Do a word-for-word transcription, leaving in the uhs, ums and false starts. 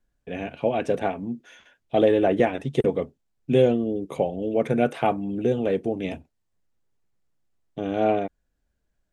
นะฮะเขาอาจจะถามอะไรหลายๆอย่างที่เกี่ยวกับเรื่องของวัฒนธรรมเรื่องอะไรพวกเนี้ยอ่า